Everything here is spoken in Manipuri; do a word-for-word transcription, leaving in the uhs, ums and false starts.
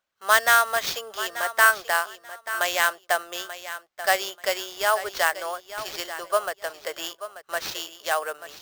Mana masingi matangda mayam tammi kari kari yawbajano thijilluba matamdadi masi yawrammi.